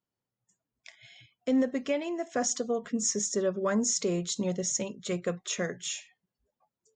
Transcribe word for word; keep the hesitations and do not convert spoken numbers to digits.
In the beginning the festival consisted of one stage near the Saint Jacob Church.